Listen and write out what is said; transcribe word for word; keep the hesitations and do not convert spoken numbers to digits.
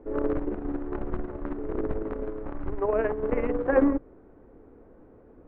No existen